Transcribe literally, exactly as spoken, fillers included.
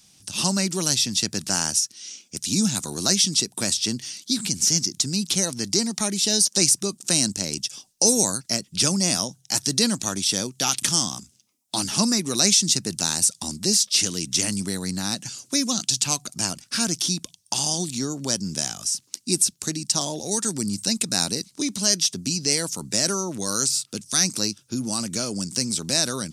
The Homemade Relationship Advice. If you have a relationship question, you can send it to me, care of the Dinner Party Show's Facebook fan page, or at jonelle at the dinner party show dot com. On Homemade Relationship Advice, on this chilly January night, we want to talk about how to keep all your wedding vows. It's a pretty tall order when you think about it. We pledge to be there for better or worse, but frankly, who'd want to go when things are better and